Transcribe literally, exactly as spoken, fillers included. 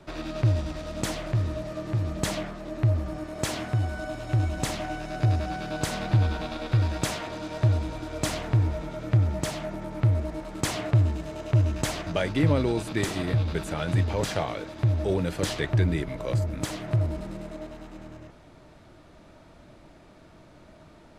Bei gemalos punkt de bezahlen Sie pauschal, ohne versteckte Nebenkosten.